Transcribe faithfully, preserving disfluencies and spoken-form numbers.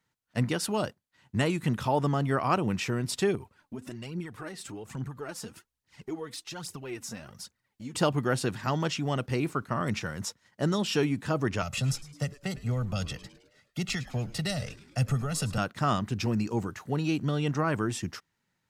And guess what? Now you can call them on your auto insurance too with the Name Your Price tool from Progressive. It works just the way it sounds. You tell Progressive how much you want to pay for car insurance, and they'll show you coverage options that fit your budget. Get your quote today at Progressive dot com to join the over twenty-eight million drivers who... Tr-